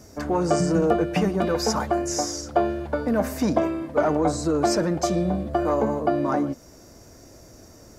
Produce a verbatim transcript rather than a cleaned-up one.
It was uh, a period of silence and of fear. I was uh, seventeen. Uh, my